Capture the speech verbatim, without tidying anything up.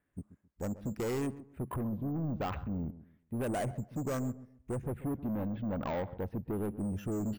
Dann zu Geld für Konsumsachen. Dieser leichte Zugang, der verführt die Menschen dann auch, dass sie direkt in die Schulden